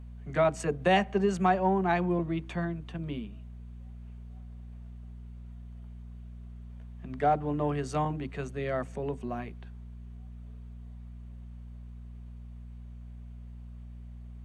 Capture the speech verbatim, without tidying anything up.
And God said, that that is my own I will return to me. And God will know his own because they are full of light.